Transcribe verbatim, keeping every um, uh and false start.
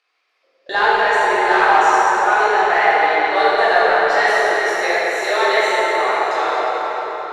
L'altra estremità sessuale da Perry, volta da un accesso di disperazione e selvaggio.